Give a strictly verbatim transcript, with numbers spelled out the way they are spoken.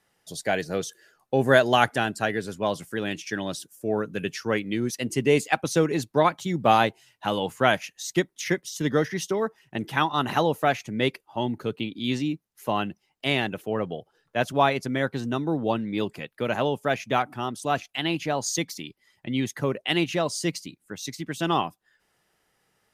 So Scotty's the host over at Locked On Tigers, as well as a freelance journalist for the Detroit News. And today's episode is brought to you by HelloFresh. Skip trips to the grocery store and count on HelloFresh to make home cooking easy, fun, and affordable. That's why it's America's number one meal kit. Go to HelloFresh.com slash NHL60 and use code N H L sixty for sixty percent off